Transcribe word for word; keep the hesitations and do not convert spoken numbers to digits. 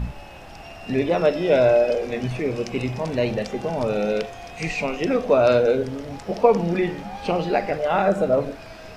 Le gars m'a dit, euh, mais monsieur, votre téléphone là, il a sept ans, euh, juste changez-le quoi. Euh, pourquoi vous voulez changer la caméra? Ça va vous